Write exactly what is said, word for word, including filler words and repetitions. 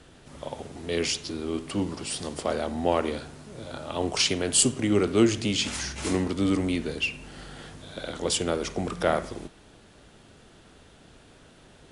ao mês de outubro, se não me falha a memória, há um crescimento superior a dois dígitos do número de dormidas relacionadas com o mercado